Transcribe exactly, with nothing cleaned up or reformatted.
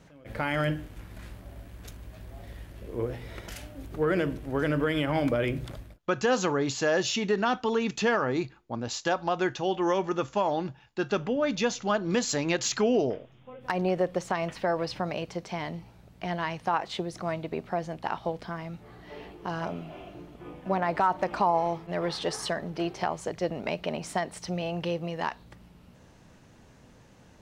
Kyron, we're gonna we're gonna bring you home, buddy. But Desiree says she did not believe Terry when the stepmother told her over the phone that the boy just went missing at school. I knew that the science fair was from eight to ten, and I thought she was going to be present that whole time. Um, when I got the call, there was just certain details that didn't make any sense to me and gave me that